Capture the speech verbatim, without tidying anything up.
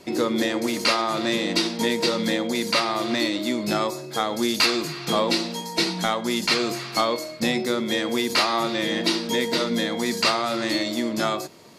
Nigga, man, we ballin', nigga, man, we ballin', you know how we do, ho, how we do, ho, nigga, man, we ballin', nigga, man, we ballin', you know.